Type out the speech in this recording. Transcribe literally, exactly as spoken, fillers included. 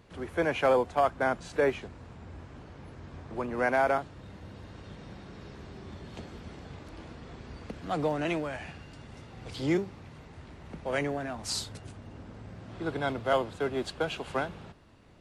So we finished our little talk down at the station. The one you ran out on? I'm not going anywhere. Like you or anyone else. You're looking down the barrel of a thirty-eight special, friend.